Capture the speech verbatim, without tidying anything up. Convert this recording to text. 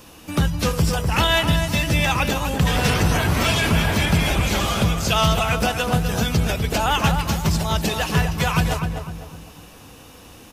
ترصد عين الدنيا علومه شارع بدر تهمنا بقاعك اسمات الحق على